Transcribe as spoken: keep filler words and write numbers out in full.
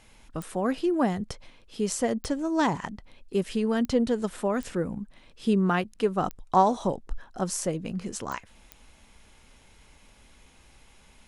Before he went, he said to the lad if he went into the fourth room, he might give up all hope of saving his life.